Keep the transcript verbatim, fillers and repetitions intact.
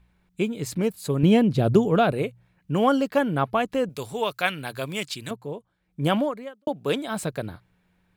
ᱤᱧ ᱥᱢᱤᱛᱷᱥᱳᱱᱤᱭᱟᱱ ᱡᱟᱹᱫᱩ ᱚᱲᱟᱜ ᱨᱮ ᱱᱚᱶᱟ ᱞᱮᱠᱟᱱ ᱱᱟᱯᱟᱭ ᱛᱮ ᱫᱚᱦᱚ ᱟᱠᱟᱱ ᱱᱟᱜᱟᱢᱤᱭᱟᱹ ᱪᱤᱱᱦᱟᱹ ᱠᱚ ᱧᱟᱢᱚᱜ ᱨᱮᱭᱟᱜ ᱫᱚ ᱵᱟᱹᱧ ᱟᱸᱥ ᱟᱠᱟᱱᱟ ᱾